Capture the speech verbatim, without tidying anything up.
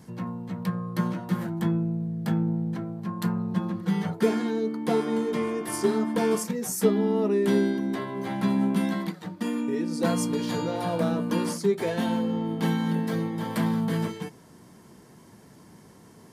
Как помириться после ссоры из-за смешного пустяка?